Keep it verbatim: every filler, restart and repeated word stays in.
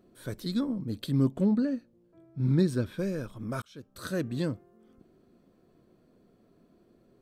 fatigant, mais qui me comblait. Mes affaires marchaient très bien.